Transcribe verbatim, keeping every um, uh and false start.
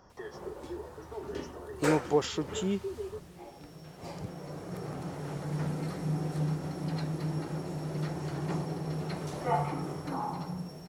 Ну, пошути.